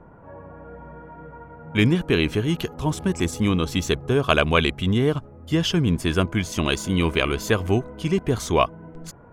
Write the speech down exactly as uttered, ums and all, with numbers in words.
Les nerfs périphériques transmettent les signaux nocicepteurs à la moelle épinière qui achemine ces impulsions et signaux vers le cerveau qui les perçoit.